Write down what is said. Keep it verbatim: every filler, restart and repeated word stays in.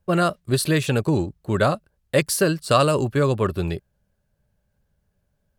ఉత్పన విశ్లేషణకు కూడా ఎక్సెల్ చాలా ఉపయోగపడుతుంది.